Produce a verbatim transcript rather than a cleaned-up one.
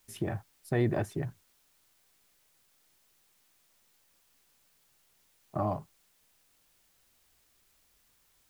آسيا، سيد آسيا. اه.